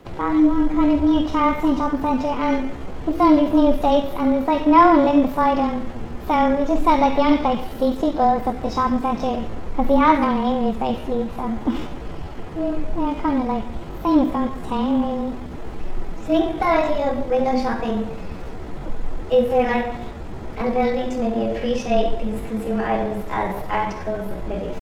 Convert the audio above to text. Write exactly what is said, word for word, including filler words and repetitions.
found one kind of new cast in shopping centre, and he's on these new estates, and there's like no one living beside him. So we just said like the only place to see people is at the shopping centre, because he has no neighbours basically. So yeah, yeah, kind of like same as going to town really. I think the idea of window shopping, is there like an ability to maybe appreciate these consumer items as articles of maybe